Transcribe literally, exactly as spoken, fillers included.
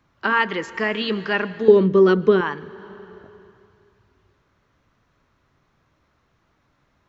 Адрес Карим Горбом Балабан.